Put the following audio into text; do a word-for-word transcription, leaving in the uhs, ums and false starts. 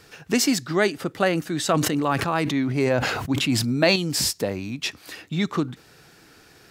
This is great for playing through something like I do here, which is main stage. You could